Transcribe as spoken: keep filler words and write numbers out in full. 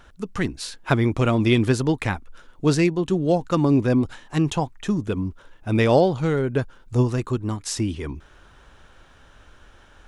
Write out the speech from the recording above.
The prince, having put on the invisible cap, was able to walk among them and talk to them, and they all heard, though they could not see him.